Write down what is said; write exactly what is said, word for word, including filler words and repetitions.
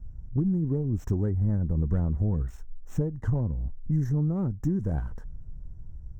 When they rose to lay hand on the brown horse, said Connell, "You shall not do that."